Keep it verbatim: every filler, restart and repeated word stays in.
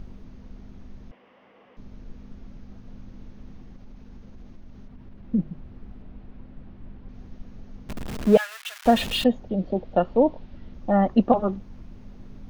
Ja życzę też wszystkim sukcesów i powodzenia.